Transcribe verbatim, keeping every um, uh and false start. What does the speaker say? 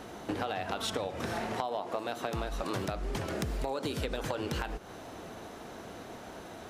เท่าไหร่ครับสโตรกพ่อบอกก็ไม่ค่อยไม่เหมือนแบบปกติเคเป็นคนพัด